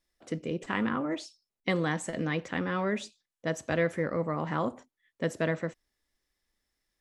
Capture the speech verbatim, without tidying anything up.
to daytime hours and less at nighttime hours. That's better for your overall health. That's better for